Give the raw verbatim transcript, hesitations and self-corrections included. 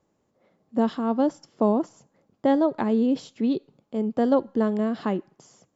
The Harvest Force Telok Ayer Street and Telok Blangah Heights